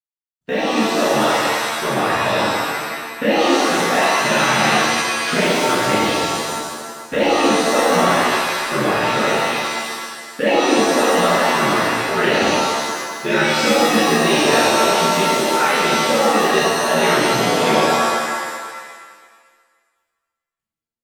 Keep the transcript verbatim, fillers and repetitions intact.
Thank you so much for my help. Thank you for that nice transportation. Thank you so much for my friends. Thank you so much for my friends. They're so good to me at what you do. I am so good at this.